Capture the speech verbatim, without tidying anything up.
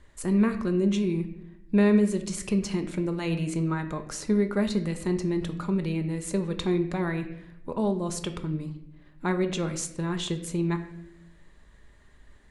and Macklin the Jew. Murmurs of discontent from the ladies in my box, who regretted their sentimental comedy and their silver-toned Barry, were all lost upon me. I rejoiced that I should see Mac